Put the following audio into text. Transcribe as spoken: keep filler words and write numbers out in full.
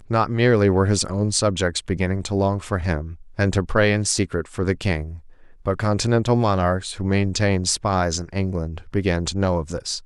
Not merely were his own subjects beginning to long for him, and to pray in secret for the king, but continental monarchs who maintained spies in England began to know of this.